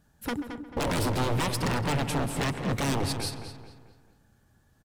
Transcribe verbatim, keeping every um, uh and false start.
Altså det er vækst, der er relativt flot organisk.